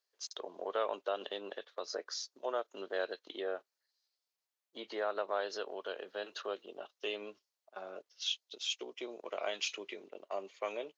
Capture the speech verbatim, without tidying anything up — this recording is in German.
jetzt um, oder? Und dann in etwa sechs Monaten werdet ihr idealerweise oder eventuell, je nachdem, äh, das, das Studium oder ein Studium dann anfangen.